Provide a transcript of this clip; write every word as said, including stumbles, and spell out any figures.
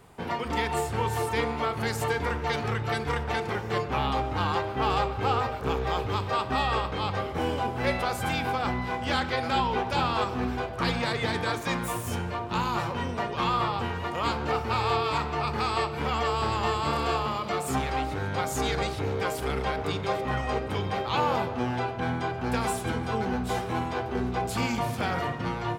Und jetzt muss den mal feste drücken, drücken, drücken, drücken. Ah, ah, ah, ah, ah, ah, ah, ah, ah. Uh, etwas tiefer, ja genau da. Ei, ei, ei, da sitzt. Ah, uh, ah, ah, ah, ah, ah, ah. Massier mich, massier mich, das fördert die Durchblutung. Ah, das tut gut. Tiefer.